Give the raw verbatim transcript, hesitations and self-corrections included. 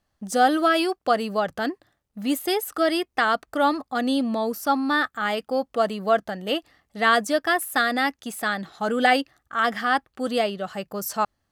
जलवायु परिवर्तन, विशेष गरी तापक्रम अनि मौसममा आएको परिवर्तनले राज्यका साना किसानहरूलाई आघात पुऱ्याइरहेको छ।